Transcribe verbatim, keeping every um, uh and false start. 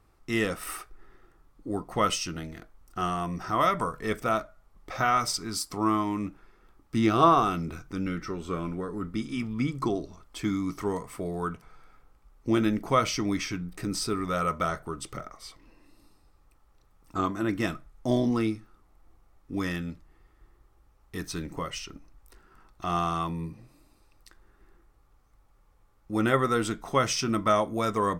if we're questioning it. Um, however, if that pass is thrown beyond the neutral zone where it would be illegal to throw it forward, when in question, we should consider that a backwards pass. Um, and again, only when it's in question. Um, whenever there's a question about whether a